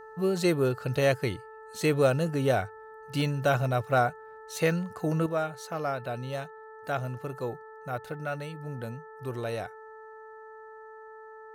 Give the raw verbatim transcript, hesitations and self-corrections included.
बो जेबो खोन्थायाखै जेबोआनो गैया दिन दाहोनाफ्रा सेन खौनोबा साला दानिया दाहोनफोरखौ नाथ्रोदनानै बुंदों दुरलायआ।